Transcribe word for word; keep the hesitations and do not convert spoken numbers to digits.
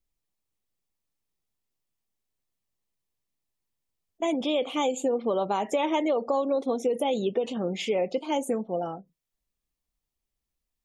那你这也太幸福了吧！竟然还能有高中同学在一个城市，这太幸福了。